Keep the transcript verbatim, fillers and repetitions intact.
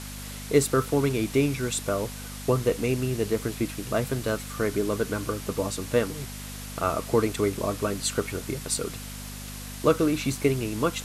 is performing a dangerous spell, one that may mean the difference between life and death for a beloved member of the Blossom family, uh, according to a logline description of the episode. Luckily, she's getting a much